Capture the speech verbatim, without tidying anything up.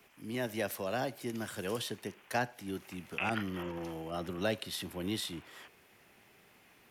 μια διαφορά και να χρεώσετε κάτι, ότι αν ο Ανδρουλάκης συμφωνήσει